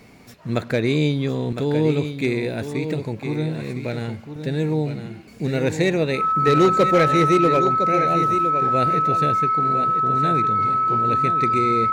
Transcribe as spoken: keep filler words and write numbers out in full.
más cariño, más todos cariño, los que asistan, concurren, asistan, van a concurren, tener un, una reserva de, de lucas, por así decirlo, para comprar algo. Esto se va a hacer como, como un hábito, como la gente que